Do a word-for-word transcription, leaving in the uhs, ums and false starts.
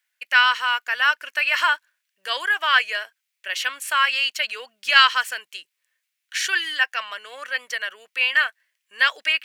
एताः कलाकृतयः गौरवाय प्रशंसायै च योग्याः सन्ति। क्षुल्लकमनोरञ्जनरूपेण न उपेक्ष्यन्ते।